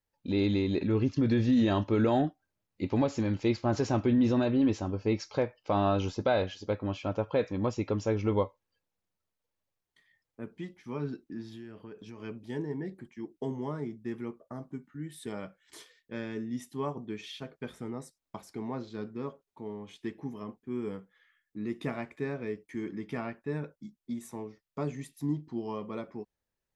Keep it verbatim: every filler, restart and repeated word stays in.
les, les- les- le rythme de vie est un peu lent. Et pour moi, c'est même fait exprès. Enfin, ça, c'est un peu une mise en abîme, mais c'est un peu fait exprès. Enfin, je sais pas, je sais pas comment je suis interprète, mais moi, c'est comme ça que je le vois. Et puis, tu vois, j'aurais j'aurais bien aimé que tu, au moins, il développe un peu plus euh, euh, l'histoire de chaque personnage, parce que moi, j'adore quand je découvre un peu euh, les caractères et que les caractères, ils, ils sont pas juste mis pour, euh, voilà, pour